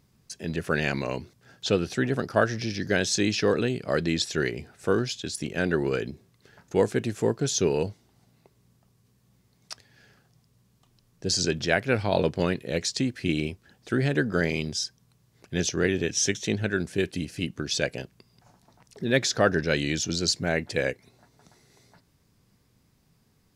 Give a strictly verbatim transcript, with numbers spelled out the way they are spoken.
and different ammo. So the three different cartridges you're going to see shortly are these three. First is the Underwood four fifty-four Casull. This is a jacketed hollow point X T P, three hundred grains, and it's rated at sixteen fifty feet per second. The next cartridge I used was this Magtech.